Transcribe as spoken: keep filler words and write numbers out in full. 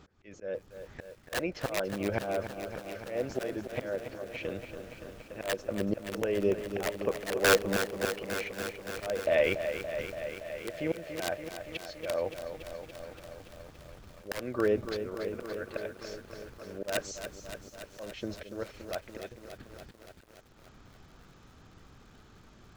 is that anytime you have a translated parent function that has a manipulated output for multiplication by A, if you in fact just go one grid to the right of the vertex, unless the function's been reflected